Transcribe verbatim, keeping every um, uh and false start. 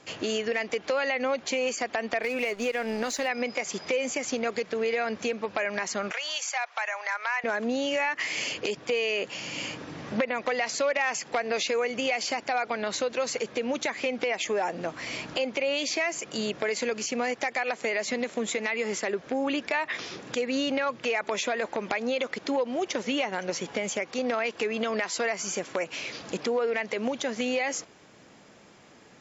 Y durante toda la noche esa tan terrible dieron no solamente asistencia, sino que tuvieron tiempo para una sonrisa, para una mano amiga. Este, bueno, con las horas, cuando llegó el día, ya estaba con nosotros este, mucha gente ayudando. Entre ellas, y por eso lo quisimos destacar, la Federación de Funcionarios de Salud Pública, que vino, que apoyó a los compañeros, que estuvo muchos días dando asistencia aquí, no es que vino unas horas y se fue, estuvo durante muchos días.